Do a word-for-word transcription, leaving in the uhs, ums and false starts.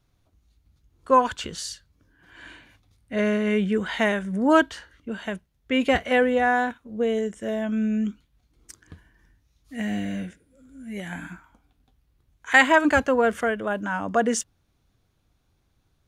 gorgeous. Uh, you have wood, you have bigger area with um, uh, yeah, I haven't got the word for it right now, but it's